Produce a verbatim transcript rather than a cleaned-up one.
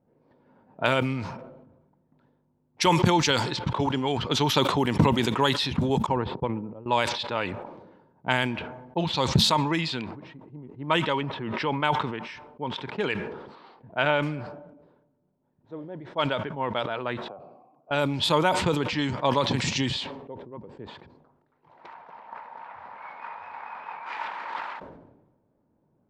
Um, John Pilger is, called him, is also called him probably the greatest war correspondent alive today. And also, for some reason, which he, he may go into, John Malkovich wants to kill him. Um, so we'll maybe find out a bit more about that later. Um, so without further ado, I'd like to introduce Doctor Robert Fisk.